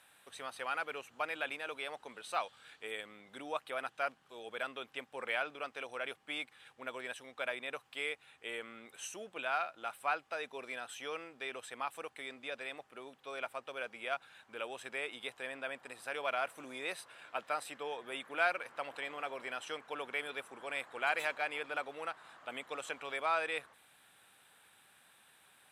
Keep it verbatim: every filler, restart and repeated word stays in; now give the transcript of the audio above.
próxima semana, pero van en la línea de lo que ya hemos conversado. Eh, grúas que van a estar operando en tiempo real durante los horarios peak, una coordinación con Carabineros que eh, supla la falta de coordinación de los semáforos que hoy en día tenemos producto de la falta de operatividad de la U O C T y que es tremendamente necesario para dar fluidez al tránsito vehicular. Estamos teniendo una coordinación con los gremios de furgones escolares acá a nivel de la comuna, también con los centros de padres.